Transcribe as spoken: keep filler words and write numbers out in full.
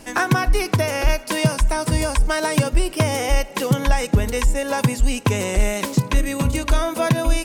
I'm addicted to your style, to your smile and your big head. Don't like when they say love is wicked. Baby, would you come for the weekend?